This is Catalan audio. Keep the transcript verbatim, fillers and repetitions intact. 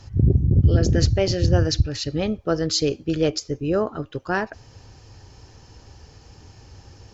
Les despeses de desplaçament poden ser bitllets d'avió, autocar.